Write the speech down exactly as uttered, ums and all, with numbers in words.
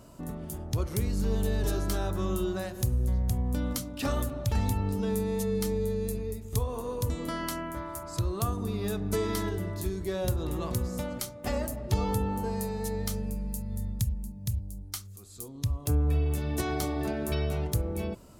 What reason it has never left completely, for so long we have been together, lost and lonely, for so long.